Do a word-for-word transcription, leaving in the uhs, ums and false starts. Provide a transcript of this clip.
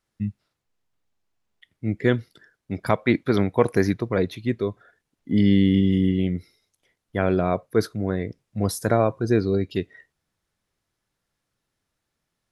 Mm. Un qué, un capi, pues un cortecito por ahí chiquito y, y hablaba pues como de, mostraba pues eso de que